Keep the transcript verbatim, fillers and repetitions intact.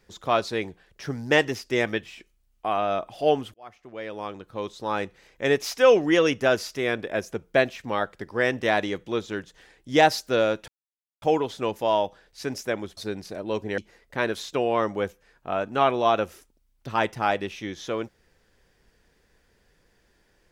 was causing tremendous damage, uh, homes washed away along the coastline, and it still really does stand as the benchmark, the granddaddy of blizzards. Yes, the t- total snowfall since then was since at Logan Area kind of storm with uh, not a lot of high tide issues. So in